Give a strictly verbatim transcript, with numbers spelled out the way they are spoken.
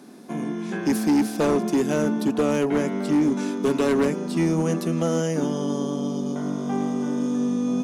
If he felt he had to direct you, then direct you into my arms.